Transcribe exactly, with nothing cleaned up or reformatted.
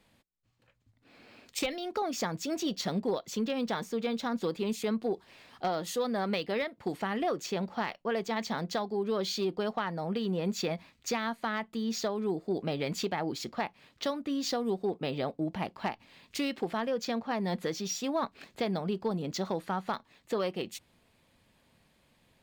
全民共享经济成果，行政院长苏贞昌昨天宣布，呃，说呢，每个人普发六千块，为了加强照顾弱势，规划农历年前加发低收入户每人七百五十块，中低收入户每人五百块。至于普发六千块呢，则是希望在农历过年之后发放，作为给